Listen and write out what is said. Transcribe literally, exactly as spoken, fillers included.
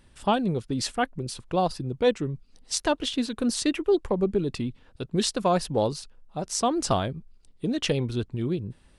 Finding of these fragments of glass in the bedroom establishes a considerable probability that Mister Vyse was, at some time, in the chambers at New Inn.